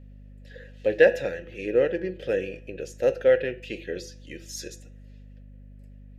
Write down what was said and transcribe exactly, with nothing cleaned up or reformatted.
By that time he had already been playing in the Stuttgarter Kickers youth system.